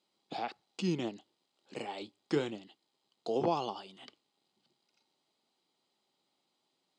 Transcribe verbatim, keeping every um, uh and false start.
Häkkinen, Räikkönen, Kovalainen.